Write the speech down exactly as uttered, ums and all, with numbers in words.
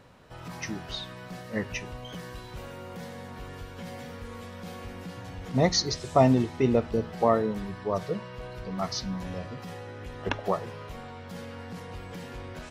tubes, air tubes. Next is to finally fill up the aquarium with water to the maximum level required.